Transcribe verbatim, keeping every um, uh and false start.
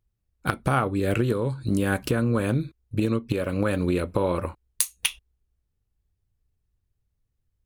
apar wiye aryo nya ki angwen bino pyera angwen wiye aboro.